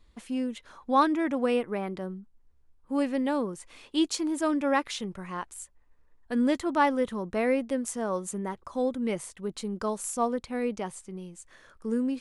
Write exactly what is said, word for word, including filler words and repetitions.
refuge wandered away at random. Who even knows, each in his own direction perhaps, and little by little buried themselves in that cold mist which engulfs solitary destinies, gloomy